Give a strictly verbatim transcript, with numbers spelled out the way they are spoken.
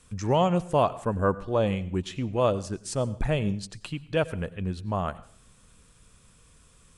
drawn a thought from her playing which he was at some pains to keep definite in his mind.